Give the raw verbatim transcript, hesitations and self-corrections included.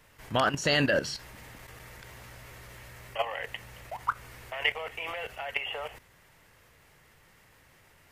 Martin Sanders. Alright. And you got email I D, sir?